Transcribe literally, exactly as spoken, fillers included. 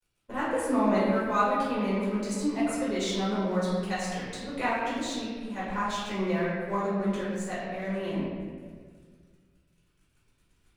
But at this moment her father came in from a distant expedition on the moors with Kester to look after the sheep he had pasturing there before the winter had set fairly in.